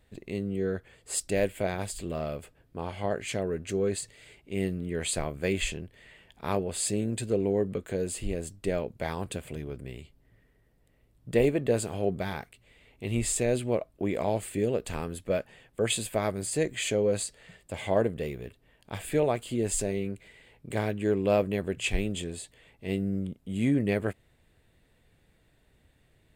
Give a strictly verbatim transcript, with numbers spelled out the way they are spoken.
in your steadfast love. My heart shall rejoice in your salvation. I will sing to the Lord because he has dealt bountifully with me. David doesn't hold back, and he says what we all feel at times, but verses five and six show us the heart of David. I feel like he is saying, God, your love never changes, and you never